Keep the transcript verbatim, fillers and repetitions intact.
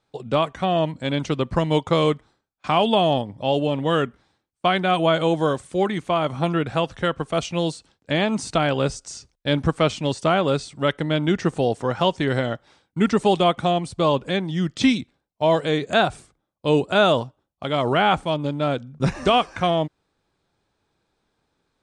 dot com and enter the promo code HOWLONG, all one word. Find out why over forty-five hundred healthcare professionals and stylists and professional stylists recommend Nutrafol for healthier hair. Nutrafol dot com, spelled N U T R A F O L. I got Raf on the nut. dot com.